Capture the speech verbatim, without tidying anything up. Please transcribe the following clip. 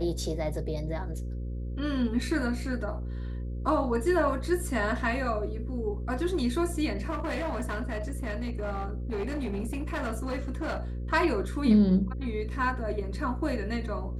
一起在这边这样子。嗯，是的是的。哦，我记得我之前还有一部啊，就是你说起演唱会，让我想起来之前那个有一个女明星泰勒·斯威夫特，她有出一部关于她的演唱会的那种